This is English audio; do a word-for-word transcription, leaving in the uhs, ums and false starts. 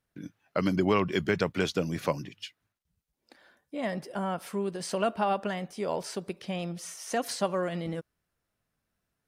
I mean, the world a better place than we found it. Yeah, and uh, through the solar power plant, you also became self-sovereign in a